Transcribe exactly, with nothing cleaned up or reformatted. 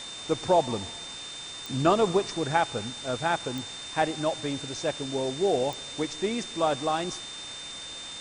the problem, none of which would happen have happened had it not been for the Second World War, which these bloodlines